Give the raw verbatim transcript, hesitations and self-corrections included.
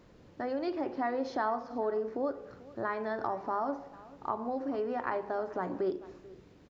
the unit can carry shelves holding food linen or files or move heavier items like beds